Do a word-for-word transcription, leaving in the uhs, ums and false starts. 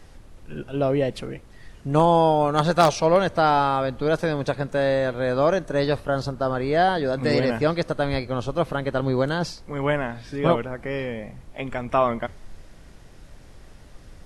lo había hecho bien. No, no has estado solo en esta aventura, has tenido mucha gente alrededor, entre ellos Fran Santamaría, ayudante de dirección, que está también aquí con nosotros. Fran, ¿qué tal? Muy buenas. Muy buenas, sí, bueno, la verdad que encantado, encantado.